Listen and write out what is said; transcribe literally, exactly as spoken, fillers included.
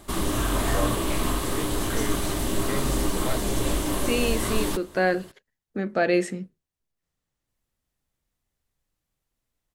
Sí, sí, total, me parece.